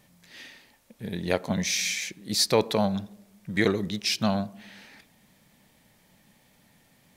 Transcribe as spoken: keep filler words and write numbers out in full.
jakąś istotą biologiczną.